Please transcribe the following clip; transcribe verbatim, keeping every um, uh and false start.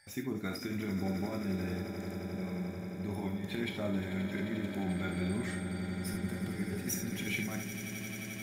Sigur că strângem bomboanele duhovnicești ale întâlnirii cu un bebeluș. Suntem pregătiți să ducem și mai